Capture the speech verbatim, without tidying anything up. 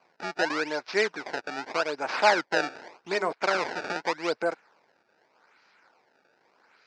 titoli energetici a cominciare da Saipem, meno tre virgola sessantadue per cento.